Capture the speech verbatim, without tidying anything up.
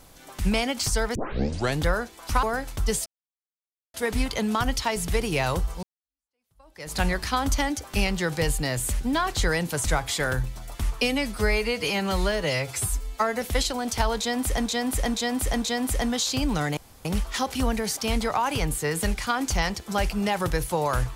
manage service, render, or distribute and monetize video. Stay focused on your content and your business, not your infrastructure. Integrated analytics, artificial intelligence, and gens and gens and gens and machine learning help you understand your audiences and content like never before.